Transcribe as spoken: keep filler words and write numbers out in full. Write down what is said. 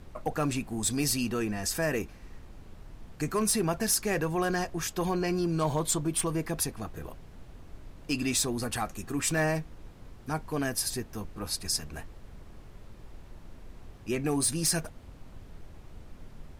okamžiků zmizí do jiné sféry. Ke konci mateřské dovolené už toho není mnoho, co by člověka překvapilo. I když jsou začátky krušné, nakonec si to prostě sedne. Jednou z výsad